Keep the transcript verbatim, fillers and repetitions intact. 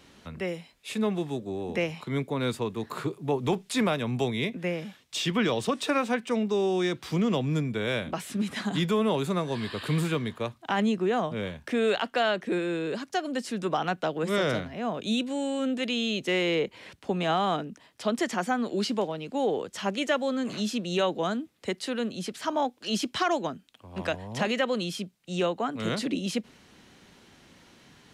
네. 신혼부부고 네. 금융권에서도 그 뭐 높지만 연봉이 네. 집을 여섯 채나 살 정도의 부는 없는데 맞습니다. 이 돈은 어디서 난 겁니까? 금수저입니까? 아니고요. 네. 그 아까 그 학자금 대출도 많았다고 했었잖아요. 네. 이분들이 이제 보면 전체 자산은 오십억 원이고 자기 자본은 이십이억 원, 대출은 이십삼억, 이십팔억 원. 그러니까 아. 자기 자본 이십이억 원, 대출이 네? 이십